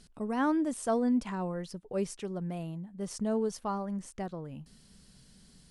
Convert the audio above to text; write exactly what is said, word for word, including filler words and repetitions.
Around the sullen towers of Oyster-le-Main the snow was falling steadily.